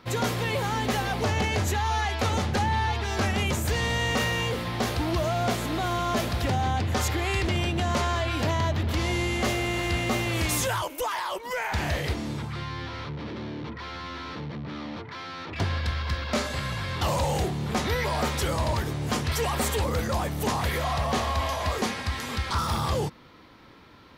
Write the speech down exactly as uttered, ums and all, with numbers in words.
Just behind that which I could barely see was my God screaming I had the key. So follow me! Oh my God, drops for a light fire. Oh!